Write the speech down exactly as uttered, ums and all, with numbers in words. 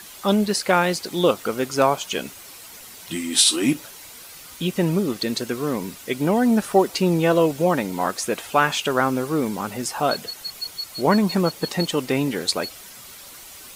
undisguised look of exhaustion. "Do you sleep?" Ethan moved into the room, ignoring the fourteen yellow warning marks that flashed around the room on his H U D, warning him of potential dangers like